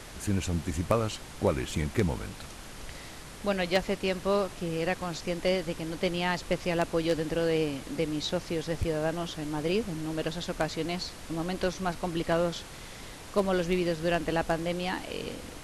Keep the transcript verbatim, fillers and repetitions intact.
¿Acciones anticipadas cuáles y en qué momento? Bueno, yo hace tiempo que era consciente de que no tenía especial apoyo dentro de, de mis socios de Ciudadanos en Madrid, en numerosas ocasiones, en momentos más complicados como los vividos durante la pandemia. Eh,